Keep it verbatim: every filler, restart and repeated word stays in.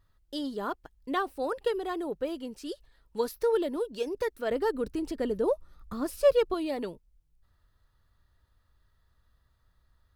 ఈ యాప్ నా ఫోన్ కెమెరాను ఉపయోగించి వస్తువులను ఎంత త్వరగా గుర్తించగలదో ఆశ్చర్యపోయాను.